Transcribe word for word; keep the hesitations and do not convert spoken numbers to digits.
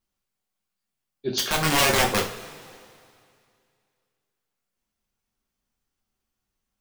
It's coming right over.